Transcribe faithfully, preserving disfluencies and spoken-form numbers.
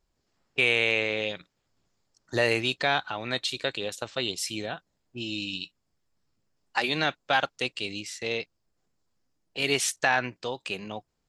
que la dedica a una chica que ya está fallecida y hay una parte que dice, eres tanto que no